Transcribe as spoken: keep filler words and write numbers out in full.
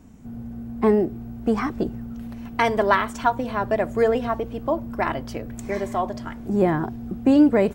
and be happy. And the last healthy habit of really happy people, gratitude. Hear this all the time. Yeah, being grateful.